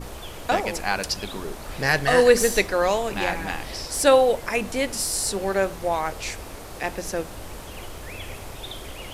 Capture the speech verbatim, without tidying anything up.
that oh. gets added to the group. Mad Max. Oh, is it the girl? Mad yeah. Max. So I did sort of watch episode